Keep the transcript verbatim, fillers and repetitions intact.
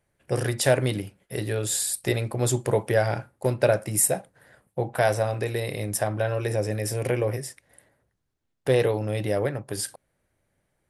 Los Richard Mille, ellos tienen como su propia contratista o casa donde le ensamblan o les hacen esos relojes, pero uno diría, bueno, pues